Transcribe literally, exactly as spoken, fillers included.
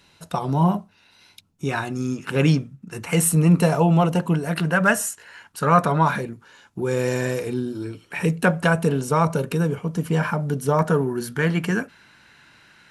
طعمها يعني غريب، تحس ان انت اول مره تاكل الاكل ده، بس بصراحه طعمها حلو. والحته بتاعت الزعتر كده، بيحط فيها حبه زعتر وروزبالي كده.